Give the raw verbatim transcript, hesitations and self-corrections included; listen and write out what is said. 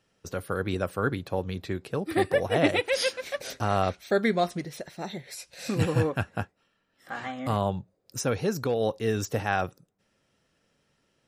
a Furby, the Furby told me to kill people. Hey, uh, Furby wants me to set fires. Fire. Um, so his goal is to have